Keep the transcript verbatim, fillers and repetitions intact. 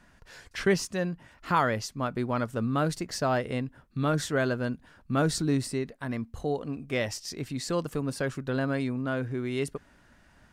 Tristan Harris might be one of the most exciting, most relevant, most lucid and important guests. If you saw the film The Social Dilemma, you'll know who he is. But